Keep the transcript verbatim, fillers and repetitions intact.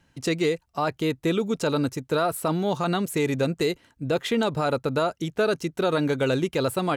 ಈಚೆಗೆ ಆಕೆ ತೆಲುಗು ಚಲನಚಿತ್ರ ಸಮ್ಮೋಹನಂ ಸೇರಿದಂತೆ ದಕ್ಷಿಣ ಭಾರತದ ಇತರ ಚಿತ್ರರಂಗಗಳಲ್ಲಿ ಕೆಲಸ ಮಾಡಿದ್ದಾರೆ.